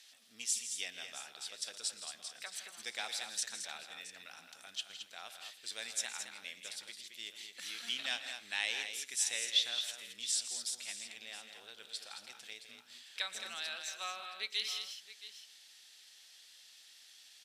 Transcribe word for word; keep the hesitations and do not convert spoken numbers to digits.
Miss Vienna war, das war zweitausendneunzehn. Ganz genau. Und da gab es einen Skandal, den ich nochmal ansprechen darf. Das war nicht sehr angenehm. Da hast du wirklich die, die Wiener Neidgesellschaft, die Missgunst kennengelernt, oder? Da bist du angetreten. Ganz genau, ja. Es war wirklich...